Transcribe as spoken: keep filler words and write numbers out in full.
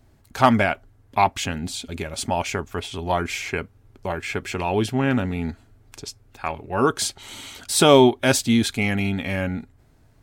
combat options. Again, a small ship versus a large ship. Large ship should always win. I mean, just how it works. So S D U scanning and